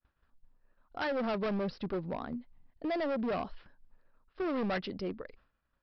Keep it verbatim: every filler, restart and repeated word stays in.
I will have one more stoup of wine, and then I will be off, for we march at daybreak."